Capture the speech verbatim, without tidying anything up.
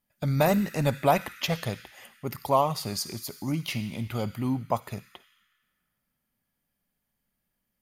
A man in a black jacket with glasses is reaching into a blue bucket.